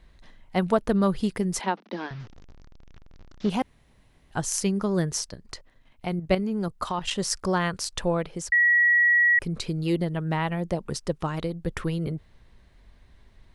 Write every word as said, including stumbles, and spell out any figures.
and what the Mohicans have done. He had a single instant, and bending a cautious glance toward his continued in a manner that was divided between